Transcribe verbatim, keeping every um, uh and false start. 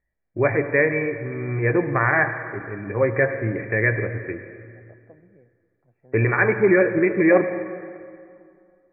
واحد تاني يدوب معاه اللي هو يكفي احتياجاته الاساسيه. اللي معاه مية مليار